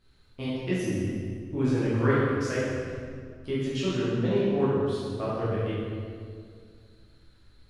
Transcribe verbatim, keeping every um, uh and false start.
Aunt Izzie, who was in a great excitement, gave the children many orders about their behavior.